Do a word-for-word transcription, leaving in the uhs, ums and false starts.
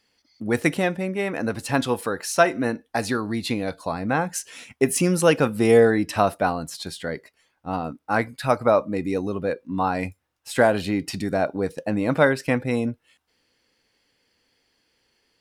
with a campaign game and the potential for excitement as you're reaching a climax, it seems like a very tough balance to strike. Um, I can talk about maybe a little bit my strategy to do that with End the Empires campaign.